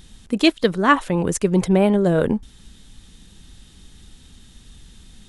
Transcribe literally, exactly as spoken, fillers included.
The gift of laughing was given to man alone.